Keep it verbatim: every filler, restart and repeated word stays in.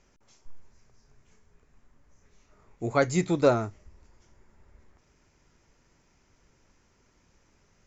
уходи туда